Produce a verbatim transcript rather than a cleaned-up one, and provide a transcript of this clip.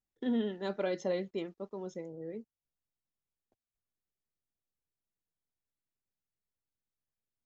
Aprovechar el tiempo como se debe.